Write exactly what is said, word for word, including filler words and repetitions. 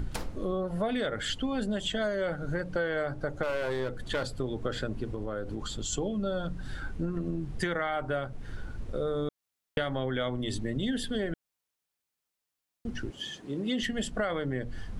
Валер, што азначае гэтая такая, як часта ў Лукашэнкі бывае, двухсасоўная тырада? Я, маўляў, не змяніў свае іншымі справамі